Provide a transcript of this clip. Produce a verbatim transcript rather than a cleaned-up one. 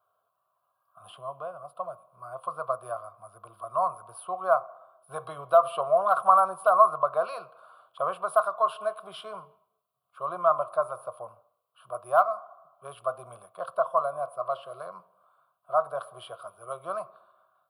אנשים אמרו בהלם, מה זאת אומרת? מה, איפה זה ואדי ערה? מה, זה בלבנון? זה בסוריה? זה ביהודה ושומרון, רחמנא ליצלן? לא, זה בגליל. עכשיו יש בסך הכל שני כבישים שעולים מהמרכז לצפון. יש ואדי ערה ויש ואדי מילק. איך אתה יכול להניע צבא שלם רק דרך כביש אחד? זה לא הגיוני.